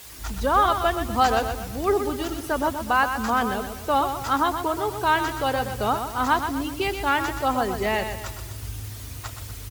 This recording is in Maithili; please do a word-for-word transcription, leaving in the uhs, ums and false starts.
जँ अपन घरक बूढ़ बुजुर्ग सभक बात मानब तऽ अहाँ कोनो काण्ड करब तऽ अहाँक नीके काण्ड कहल जायत।